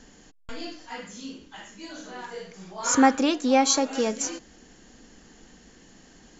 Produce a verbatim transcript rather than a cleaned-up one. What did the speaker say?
смотреть я ж отец